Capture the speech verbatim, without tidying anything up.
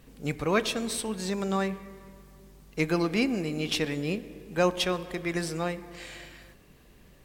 Не прочен суд земной, и голубинный не черни голчонка белизной.